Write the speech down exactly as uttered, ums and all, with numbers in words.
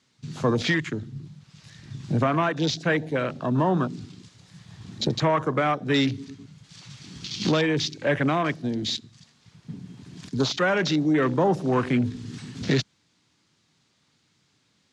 for the future. If I might just take a, a moment to talk about the latest economic news. The strategy we are both working